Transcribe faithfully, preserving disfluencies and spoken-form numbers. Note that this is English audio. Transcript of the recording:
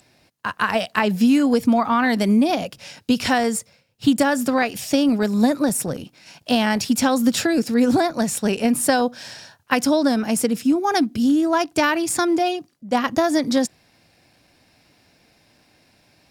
I, I view with more honor than Nick, because he does the right thing relentlessly and he tells the truth relentlessly. And so I told him, I said, if you want to be like Daddy someday, that doesn't just